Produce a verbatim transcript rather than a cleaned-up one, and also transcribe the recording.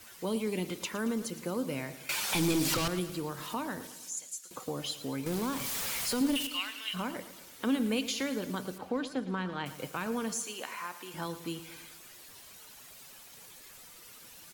Well, you're going to determine to go there, and then guarding your heart sets the course for your life. So I'm going to guard my heart. I'm going to make sure that my, the course of my life, if I want to see a happy, healthy,